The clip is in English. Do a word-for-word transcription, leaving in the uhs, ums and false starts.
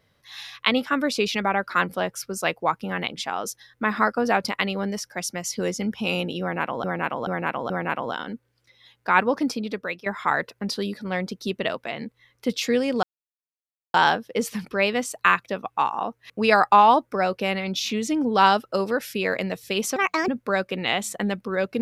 Any conversation about our conflicts was like walking on eggshells. My heart goes out to anyone this Christmas who is in pain. You are not alone. You are not alone. You are not alone. You are not alone. God will continue to break your heart until you can learn to keep it open. To truly love Love is the bravest act of all. We are all broken, and choosing love over fear in the face of our own brokenness and the brokenness